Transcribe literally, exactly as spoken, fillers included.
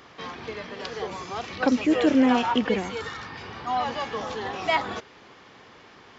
компьютерная игра